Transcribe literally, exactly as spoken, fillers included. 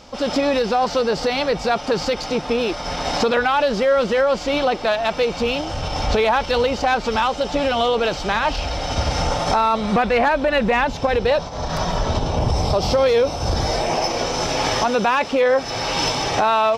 Altitude is also the same, it's up to sixty feet. So they're not a zero zero seat like the F eighteen. So you have to at least have some altitude and a little bit of smash. Um, but they have been advanced quite a bit. I'll show you. On the back here, uh,